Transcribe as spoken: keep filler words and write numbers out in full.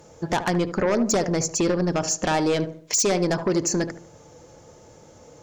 омикрон диагностированы в Австралии. Все они находятся на